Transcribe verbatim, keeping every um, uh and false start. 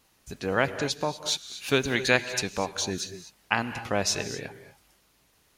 the director's box, further executive boxes, and the press area.